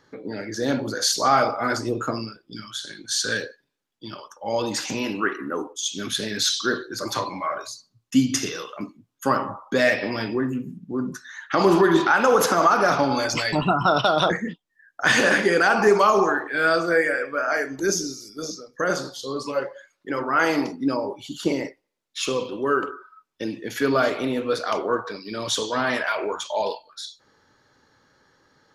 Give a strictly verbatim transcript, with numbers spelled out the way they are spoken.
you know, examples that Sly, honestly, he'll come to, you know what I'm saying, the set, you know, with all these handwritten notes, you know what I'm saying? The script is I'm talking about is detailed. I'm front, back. I'm like, where did you, where, how much work did you, I know what time I got home last night. Again, I did my work, and I was like, but I, this is, this is impressive. So it's like, you know, Ryan, you know, he can't show up to work and, and feel like any of us outworked him, you know? So Ryan outworks all of us.